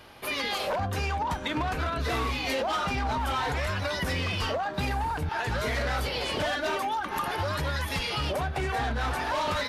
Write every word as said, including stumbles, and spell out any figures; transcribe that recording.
What do you want? Democracy. What do you want? What do you want? Get up, stand up. What do you want? What do you want?